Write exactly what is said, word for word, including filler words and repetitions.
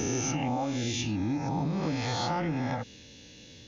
Sono oggi comunque necessari